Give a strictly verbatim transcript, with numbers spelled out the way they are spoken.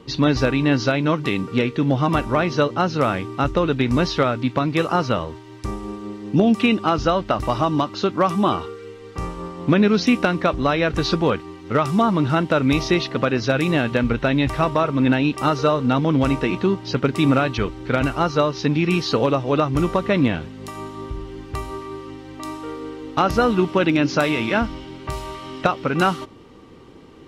Isma Zarina Zainuddin yaitu Muhammad Rizal Azrai atau lebih mesra dipanggil Azal. Mungkin Azal tak faham maksud Rahmah. Menerusi tangkap layar tersebut, Rahmah menghantar mesej kepada Zarina dan bertanya khabar mengenai Azal, namun wanita itu seperti merajuk kerana Azal sendiri seolah-olah melupakannya. Azal lupa dengan saya ya? Tak pernah.